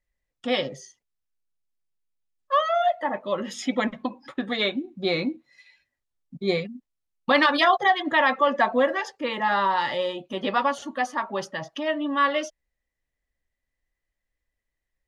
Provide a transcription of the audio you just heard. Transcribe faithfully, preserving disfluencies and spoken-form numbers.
¿Qué es? ¡Ah, caracol! Sí, bueno, pues bien, bien, bien. Bueno, había otra de un caracol, ¿te acuerdas? Que era eh, que llevaba su casa a cuestas. ¿Qué animales?